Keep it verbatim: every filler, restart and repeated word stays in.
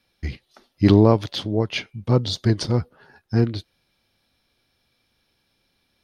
He loved to watch Bud Spencer and